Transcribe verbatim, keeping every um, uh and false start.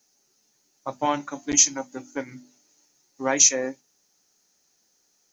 Upon completion of the film, Rysher